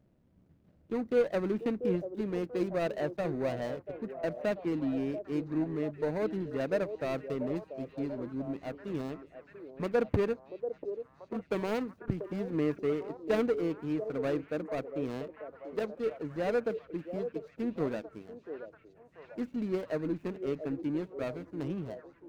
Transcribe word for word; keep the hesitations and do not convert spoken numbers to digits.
क्योंकि एवोल्यूशन की हिस्ट्री में कई बार ऐसा हुआ है कि कुछ अरसा के लिए एक ग्रुप में बहुत ही ज्यादा रफ्तार से नई स्पीशीज वजूद में आती हैं, मगर फिर उन तमाम स्पीशीज में से चंद एक ही सरवाइव कर पाती हैं, जबकि ज्यादातर स्पीशीज एक्सटिंक्ट हो जाती हैं। इसलिए एवोल्यूशन एक कंटिन्यूअस प्रोसेस नहीं है।